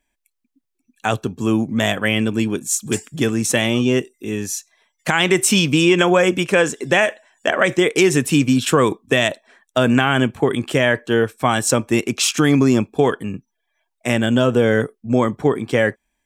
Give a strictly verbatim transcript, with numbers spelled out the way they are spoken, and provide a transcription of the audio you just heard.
out the blue, mad randomly with with Gilly saying it is kind of T V in a way, because that that right there is a T V trope that a non-important character finds something extremely important and another more important character